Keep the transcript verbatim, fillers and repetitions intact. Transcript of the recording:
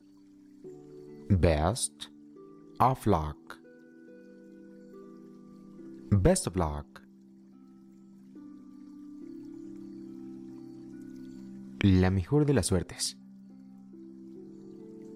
Best of luck. Best of luck. La mejor de las suertes.